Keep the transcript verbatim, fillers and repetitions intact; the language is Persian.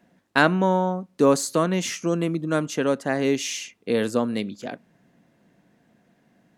اما داستانش رو نمیدونم چرا تهش ارضام نمیکرد.